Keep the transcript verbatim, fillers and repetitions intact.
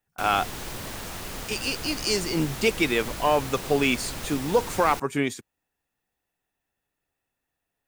Uh, it, it is indicative of the police to look for opportunities to